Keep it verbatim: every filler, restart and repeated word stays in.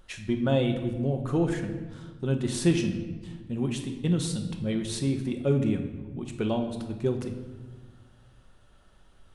should be made with more caution than a decision in which the innocent may receive the odium which belongs to the guilty.